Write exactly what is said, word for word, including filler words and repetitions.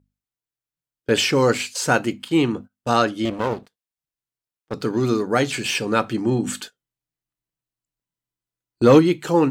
Beshorsh tzadikim bal yimot, but the root of the righteous shall not be moved. Lo yikon